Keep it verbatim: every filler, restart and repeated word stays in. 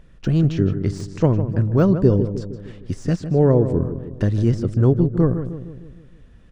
stranger is strong and well built. He says moreover that he is of noble birth.